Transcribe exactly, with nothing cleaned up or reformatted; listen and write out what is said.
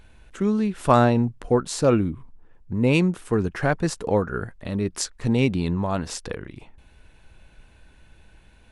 Truly fine Port Salut, named for the Trappist order and its Canadian monastery.